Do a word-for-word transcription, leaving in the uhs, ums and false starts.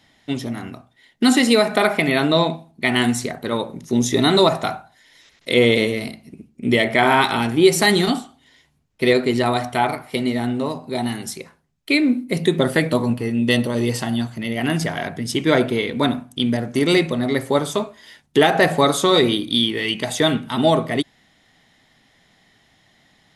funcionando. No sé si va a estar generando ganancia, pero funcionando va a estar. Eh, de acá a diez años, creo que ya va a estar generando ganancia. Que estoy perfecto con que dentro de diez años genere ganancia. Al principio hay que, bueno, invertirle y ponerle esfuerzo, plata, esfuerzo y, y dedicación, amor, cariño.